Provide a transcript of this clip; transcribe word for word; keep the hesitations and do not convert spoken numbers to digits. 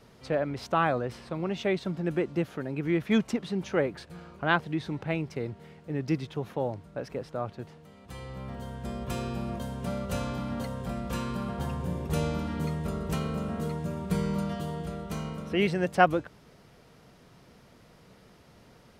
to my stylist, so I'm going to show you something a bit different and give you a few tips and tricks on how to do some painting in a digital form. Let's get started. So using the tablet